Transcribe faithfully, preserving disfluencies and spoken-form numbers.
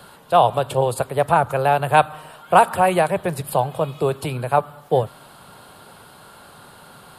จะออกมาโชว์ศักยภาพกันแล้วนะครับรักใครอยากให้เป็นสิบสองคนตัวจริงนะครับโปรด